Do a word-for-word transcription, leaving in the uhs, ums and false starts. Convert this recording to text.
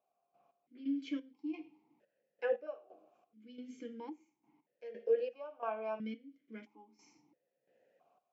Lim Chong Keat, Albert Winsemius, and Olivia Mariamne Raffles.